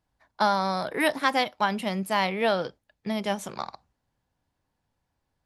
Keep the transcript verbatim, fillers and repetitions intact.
呃，热，它在完全在热，那个叫什么？